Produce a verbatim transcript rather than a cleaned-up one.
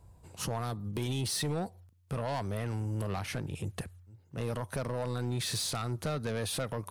suona benissimo, però a me non, non lascia niente. Il rock and roll anni sessanta deve essere qualcosa